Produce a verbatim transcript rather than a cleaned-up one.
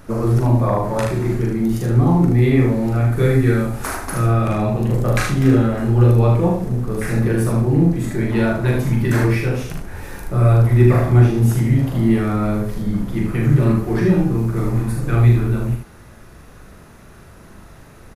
Heureusement par rapport à ce qui était prévu initialement, mais on accueille euh, en contrepartie un nouveau laboratoire, donc euh, c'est intéressant pour nous puisqu'il y a l'activité de recherche euh, du département génie civil qui, euh, qui, qui est prévue dans le projet, hein, donc, euh, donc ça permet de...